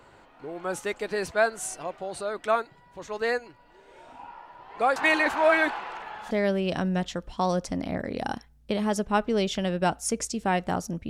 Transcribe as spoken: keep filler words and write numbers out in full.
Nordmenn stikker til Spence, har på seg Aukland, får slått inn. Necessarily a metropolitan area. It has a population of about sixty-five thousand people.